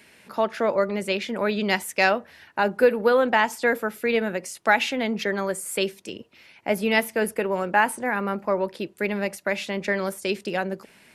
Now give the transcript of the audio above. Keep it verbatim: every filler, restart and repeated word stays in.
Cultural Organization, or UNESCO, a Goodwill Ambassador for Freedom of Expression and Journalist Safety. As UNESCO's Goodwill Ambassador, Amanpour will keep freedom of expression and journalist safety on the